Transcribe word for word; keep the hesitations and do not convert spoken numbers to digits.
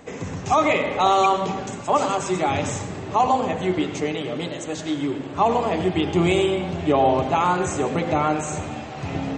Okay, um, I want to ask you guys, how long have you been training? I mean, especially you. How long have you been doing your dance, your break dance?